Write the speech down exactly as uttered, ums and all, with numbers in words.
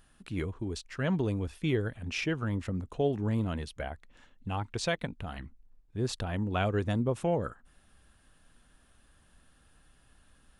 Pinocchio, who was trembling with fear and shivering from the cold rain on his back, knocked a second time, this time louder than before.